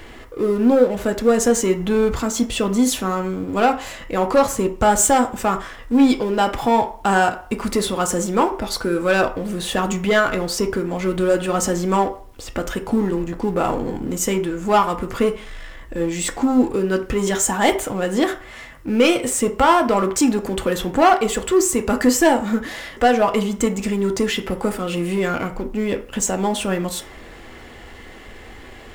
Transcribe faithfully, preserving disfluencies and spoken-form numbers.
Euh, non, en fait, ouais, ça c'est deux principes sur dix, enfin, voilà, et encore, c'est pas ça, enfin, oui, on apprend à écouter son rassasiement, parce que, voilà, on veut se faire du bien, et on sait que manger au-delà du rassasiement, c'est pas très cool, donc du coup, bah, on essaye de voir à peu près euh, jusqu'où euh, notre plaisir s'arrête, on va dire, mais c'est pas dans l'optique de contrôler son poids, et surtout, c'est pas que ça, pas genre éviter de grignoter ou je sais pas quoi, enfin, j'ai vu un, un contenu récemment sur les mensonges.